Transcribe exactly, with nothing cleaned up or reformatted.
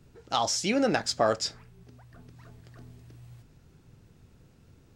I'll see you in the next part.